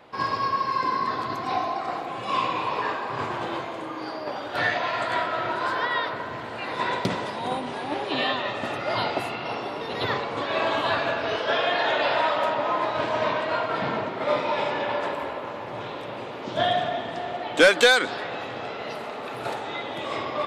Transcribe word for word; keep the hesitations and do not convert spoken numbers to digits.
Cer, cer.